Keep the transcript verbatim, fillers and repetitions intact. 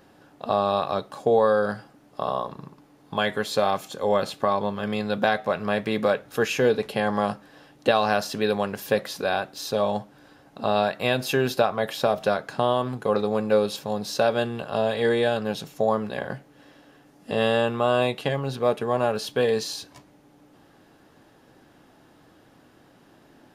uh, a core um, Microsoft O S problem. I mean, the back button might be, but for sure the camera, Dell has to be the one to fix that. So uh, answers dot microsoft dot com, go to the Windows Phone seven uh, area, and there's a form there. And my camera's about to run out of space.